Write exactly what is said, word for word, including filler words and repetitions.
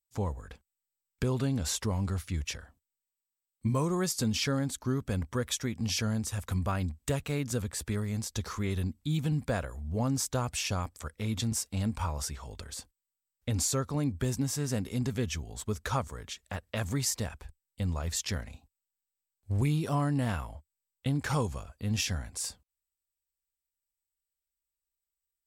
Forward, building a stronger future. Motorist Insurance Group and Brick Street Insurance have combined decades of experience to create an even better one-stop shop for agents and policyholders, encircling businesses and individuals with coverage at every step in life's journey. We are now Encova Insurance.